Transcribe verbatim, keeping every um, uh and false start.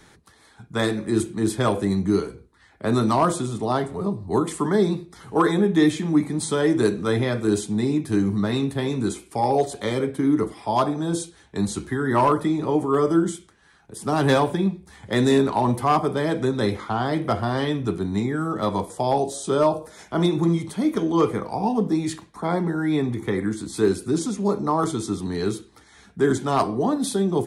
that is, is healthy and good. And the narcissist is like, well, works for me. Or in addition, we can say that they have this need to maintain this false attitude of haughtiness and superiority over others. It's not healthy. And then on top of that, then they hide behind the veneer of a false self. I mean, when you take a look at all of these primary indicators that says this is what narcissism is, there's not one single